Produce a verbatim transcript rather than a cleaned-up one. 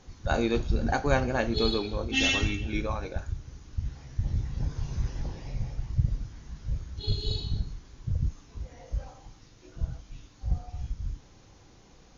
tại vì tôi đã quen cái này thì tôi dùng thôi, thì chả có lý, lý do gì cả.